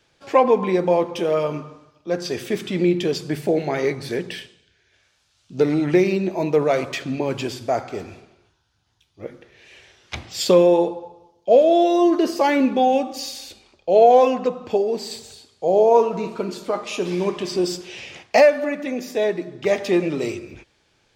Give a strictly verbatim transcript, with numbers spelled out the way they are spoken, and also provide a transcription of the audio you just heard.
Probably about, um, let's say, fifty meters before my exit, the lane on the right merges back in, right? So all the signboards, all the posts, all the construction notices, everything said, get in lane.